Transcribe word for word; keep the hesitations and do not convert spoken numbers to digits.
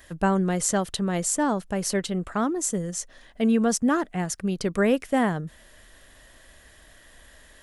bound myself to myself by certain promises, and you must not ask me to break them.